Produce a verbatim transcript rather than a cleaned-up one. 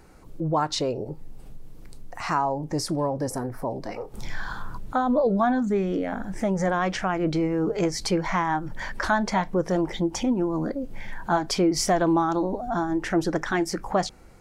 watching how this world is unfolding? Um, one of the uh, things that I try to do is to have contact with them continually uh, to set a model uh, in terms of the kinds of questions